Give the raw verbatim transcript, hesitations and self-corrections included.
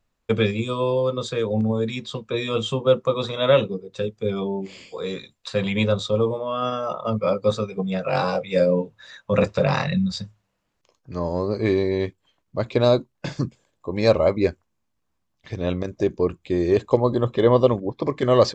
He pedido, no sé, un Uber Eats, un pedido del súper para cocinar algo, ¿cachai? Pero eh, se limitan solo como a, a- a cosas de comida rápida o, o restaurantes, no sé. No, eh, más que nada comida rápida, generalmente porque es como que nos queremos dar un gusto porque no lo hacemos